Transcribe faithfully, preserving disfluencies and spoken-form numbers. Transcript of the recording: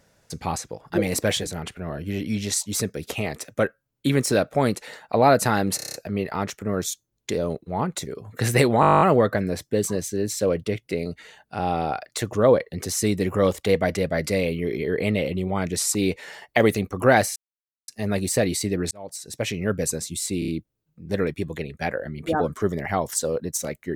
It's impossible. I mean, especially as an entrepreneur, you you just you simply can't. But even to that point, a lot of times, I mean, entrepreneurs don't want to because they want to work on this business. It is so addicting uh, to grow it and to see the growth day by day by day. And you're you're in it and you want to just see everything progress. And like you said, you see the results, especially in your business. You see literally people getting better. I mean, people yeah. improving their health. So it's like you're